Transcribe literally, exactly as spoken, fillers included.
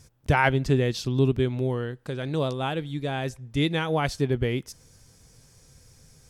dive into that just a little bit more, because I know a lot of you guys did not watch the debates.